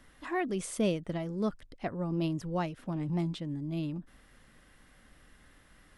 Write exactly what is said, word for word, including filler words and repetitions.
I hardly say that I looked at Romaine's wife when I mentioned the name.